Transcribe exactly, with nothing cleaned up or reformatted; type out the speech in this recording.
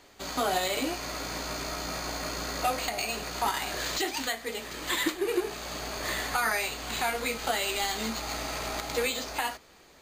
Play. Okay, fine. Just as I predicted. Alright, how do we play again? Do we just pass?